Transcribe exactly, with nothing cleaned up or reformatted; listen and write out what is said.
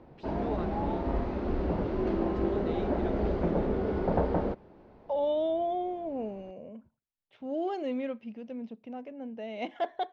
오, 좋은 의미로 비교되면 좋긴 하겠는데.